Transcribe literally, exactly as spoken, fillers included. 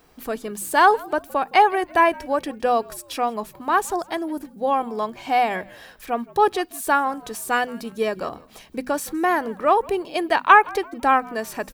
for himself, but for every tight-water dog, strong of muscle and with warm long hair, from Puget Sound to San Diego, because man, groping in the Arctic darkness, had